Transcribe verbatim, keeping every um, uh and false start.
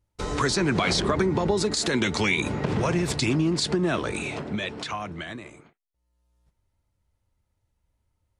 Presented by Scrubbing Bubbles Extend-A-Clean. What if Damian Spinelli met Todd Manning?